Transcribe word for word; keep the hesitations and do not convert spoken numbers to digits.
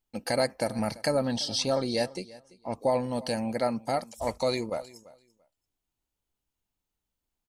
caràcter marcadament social i ètic, el qual no té en gran part el codi obert.